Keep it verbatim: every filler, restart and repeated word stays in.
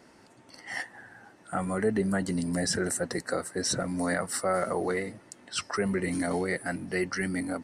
I'm already imagining myself at a cafe somewhere far away, scribbling away and daydreaming about